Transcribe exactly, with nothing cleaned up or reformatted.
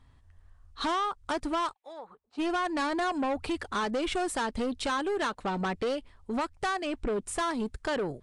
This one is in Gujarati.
હા અથવા ઓહ જેવા નાના મૌખિક આદેશો સાથે ચાલુ રાખવા માટે વક્તાને પ્રોત્સાહિત કરો.